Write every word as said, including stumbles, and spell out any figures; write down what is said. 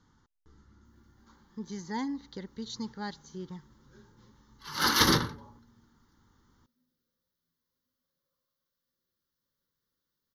дизайн в кирпичной квартире.